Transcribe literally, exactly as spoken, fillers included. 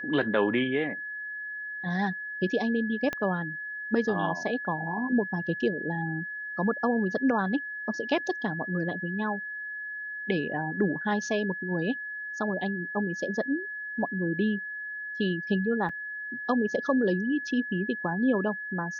cũng lần đầu đi ấy. À, thế thì anh nên đi ghép đoàn. Bây giờ nó Ờ. sẽ có một vài cái kiểu là có một ông, ông ấy dẫn đoàn ấy, ông sẽ ghép tất cả mọi người lại với nhau để ờ, đủ hai xe một người ấy. Xong rồi anh ông ấy sẽ dẫn mọi người đi, thì hình như là ông ấy sẽ không lấy chi phí gì quá nhiều đâu, mà